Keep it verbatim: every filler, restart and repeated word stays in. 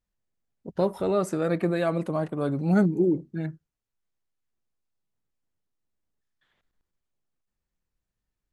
طب خلاص، يبقى انا كده ايه عملت معاك الواجب. المهم قول إيه؟